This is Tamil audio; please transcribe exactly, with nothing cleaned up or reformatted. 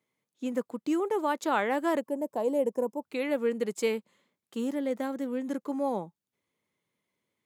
இந்த குட்டியூண்டு வாட்ச் அழகா இருக்குன்னு கைல எடுக்கறப்போ கீழ விழுந்துடுச்சே, கீறல் ஏதாவது விழுந்திருக்குமோ?